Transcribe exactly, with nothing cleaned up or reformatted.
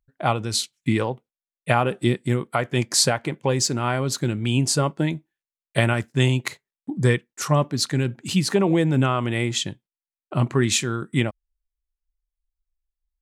out of this field. Out of it, you know, I think second place in Iowa is going to mean something, and I think that Trump is going to he's going to win the nomination. I'm pretty sure, you know.